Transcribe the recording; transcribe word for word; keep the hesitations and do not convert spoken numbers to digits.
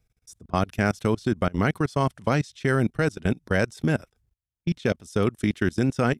It's the podcast hosted by Microsoft Vice Chair and President Brad Smith. Each episode features insight